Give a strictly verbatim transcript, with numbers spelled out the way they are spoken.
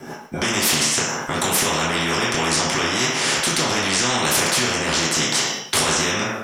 Bénéfice, un confort amélioré pour les employés tout en réduisant la facture énergétique. Troisième,